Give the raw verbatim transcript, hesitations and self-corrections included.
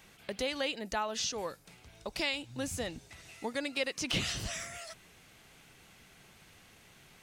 A day late and a dollar short. Okay, listen, we're gonna get it together.